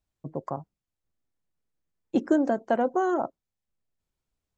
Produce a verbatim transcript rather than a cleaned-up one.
とか、行くんだったらば、